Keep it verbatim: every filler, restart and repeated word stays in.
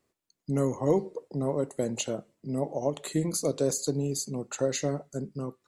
No hope, no adventure; no old kings or destinies, no treasure and no